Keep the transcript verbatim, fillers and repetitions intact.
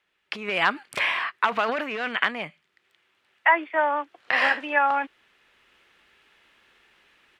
kidea. Hau, eguerdion, Ane. Aixo, eguerdion.